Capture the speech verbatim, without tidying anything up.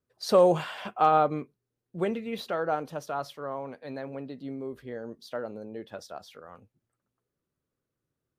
So um, when did you start on testosterone? And then when did you move here and start on the new testosterone?